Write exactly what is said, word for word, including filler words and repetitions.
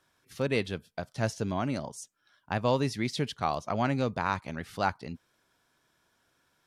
footage of, of testimonials. I have all these research calls. I want to go back and reflect and